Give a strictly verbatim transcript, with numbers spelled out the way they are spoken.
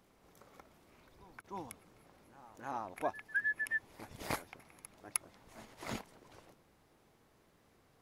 Bravo. Bravo, qua.